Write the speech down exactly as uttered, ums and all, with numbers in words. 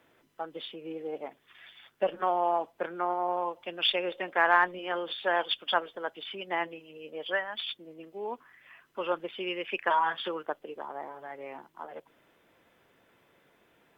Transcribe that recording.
vam decidir de, per, no, per no, que no s'hagués d'encarar ni els responsables de la piscina ni res, ni ningú, doncs vam decidir de ficar seguretat privada a l'àrea.